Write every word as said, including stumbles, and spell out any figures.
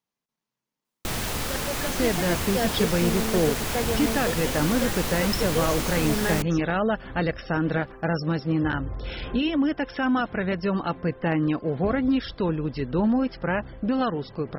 Це да тысячи боевиков. Ці так гэта мы запытаемся ва украінскага генерала Александра Размазніна. І мы таксама правядзём апытанне ў горадні, што людзі думаюць пра беларускую